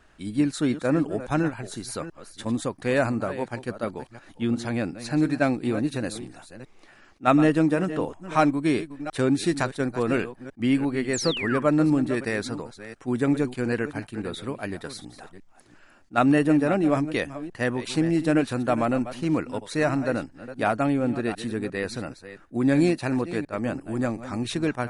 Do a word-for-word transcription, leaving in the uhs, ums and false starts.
이길 수 있다는 오판을 할 수 있어 존속돼야 한다고 밝혔다고 윤창현 새누리당 의원이 전했습니다. 남내정자는 또 한국이 전시작전권을 미국에게서 돌려받는 문제에 대해서도 부정적 견해를 밝힌 것으로 알려졌습니다. 남내정자는 이와 함께 대북 심리전을 전담하는 팀을 없애야 한다는 야당 의원들의 지적에 대해서는 운영이 잘못됐다면 운영 방식을 밝히고